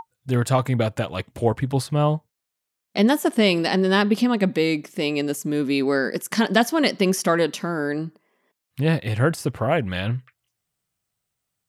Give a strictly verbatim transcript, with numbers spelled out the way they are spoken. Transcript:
they were talking about that like poor people smell. And that's the thing. And then that became like a big thing in this movie where it's kind of, that's when it things started to turn. Yeah, it hurts the pride, man.